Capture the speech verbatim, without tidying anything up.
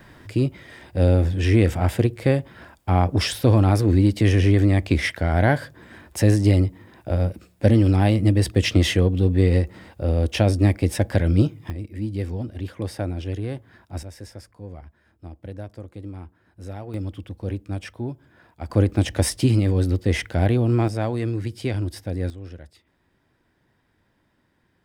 žije v Afrike a už z toho názvu vidíte, že žije v nejakých škárach. Cez deň pre ňu najnebezpečnejšie obdobie je čas dňa, keď sa krmi. Vyjde von, rýchlo sa nažerie a zase sa sková. No a predátor, keď má záujem o túto korytnačku a korytnačka stihne vojsť do tej škáry, on má záujem ju vytiahnuť stadia zožrať.